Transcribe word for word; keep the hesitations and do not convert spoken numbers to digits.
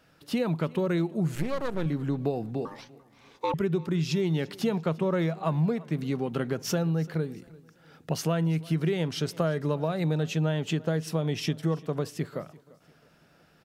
тем, которые уверовали в любовь Божью, и предупреждение к тем, которые омыты в Его драгоценной крови. Послание к евреям, шестая глава, и мы начинаем читать с вами с четвертого стиха.